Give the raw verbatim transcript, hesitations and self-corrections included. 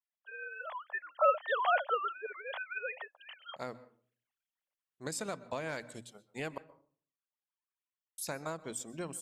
Abi, mesela baya kötü. Niye? Bak- Sen ne yapıyorsun biliyor musun?